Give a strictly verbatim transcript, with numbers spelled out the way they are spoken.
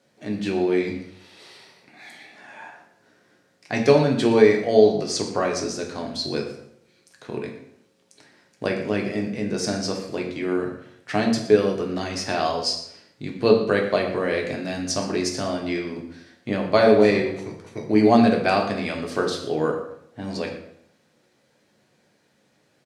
enjoy... I don't enjoy all the surprises that comes with coding. Like like in, in the sense of like you're trying to build a nice house, you put brick by brick, and then somebody's telling you, you know, by the way, we wanted a balcony on the first floor. And I was like,